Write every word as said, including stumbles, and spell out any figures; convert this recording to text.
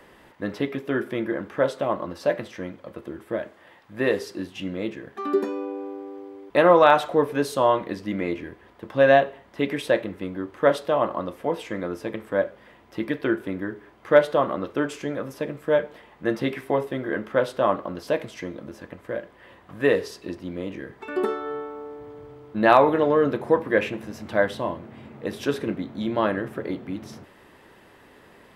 Then take your third finger and press down on the second string of the third fret. This is G major. And our last chord for this song is D major. To play that, take your second finger, press down on the fourth string of the second fret, take your third finger, press down on the third string of the second fret, and then take your fourth finger and press down on the second string of the second fret. This is D major. Now we're going to learn the chord progression for this entire song. It's just going to be E minor for eight beats,